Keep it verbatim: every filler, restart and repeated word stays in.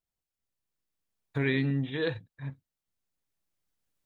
Cringe.